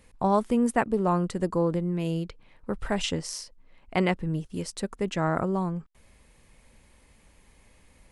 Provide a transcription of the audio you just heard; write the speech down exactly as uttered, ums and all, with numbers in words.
All things that belonged to the Golden Maid were precious, and Epimetheus took the jar along.